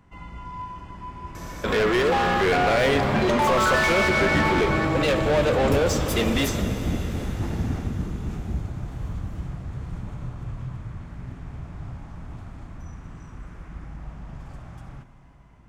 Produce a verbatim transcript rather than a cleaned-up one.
An area where nice infrastructure will be built. We have four other owners in this.